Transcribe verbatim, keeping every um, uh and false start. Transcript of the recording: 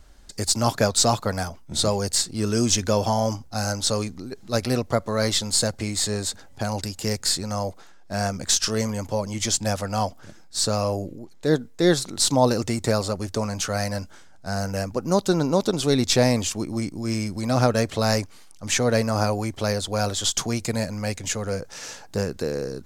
it's knockout soccer now. Mm-hmm. So it's you lose, you go home, and so like little preparations, set pieces, penalty kicks, you know, um, extremely important. You just never know. Yeah. So there, there's small little details that we've done in training, and um, but nothing, nothing's really changed. We, we, we, we know how they play. I'm sure they know how we play as well. It's just tweaking it and making sure that the the